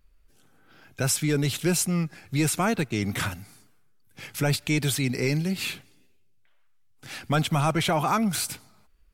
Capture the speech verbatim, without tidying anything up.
dass wir nicht wissen, wie es weitergehen kann. Vielleicht geht es Ihnen ähnlich. Manchmal habe ich auch Angst,